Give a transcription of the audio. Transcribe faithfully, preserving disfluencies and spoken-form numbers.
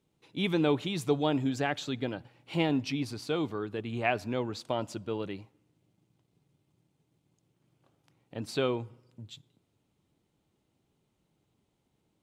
even though he's the one who's actually going to hand Jesus over, that he has no responsibility. And so